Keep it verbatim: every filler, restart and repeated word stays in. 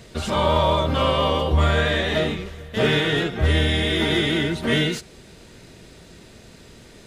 On the way it leads me.